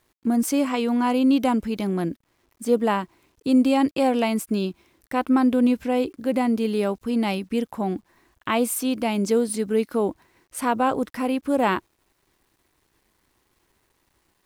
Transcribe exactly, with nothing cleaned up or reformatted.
मोनसे हायुंआरि निदान फैदोंमोन, जेब्ला इन्डियान एयारलाइन्सनि काठमान्डूनिफ्राय गोदान दिल्लीआव फैनाय बिरखं आइसि दाइनजौ जिब्रैखौ साबा उदखारिफोरा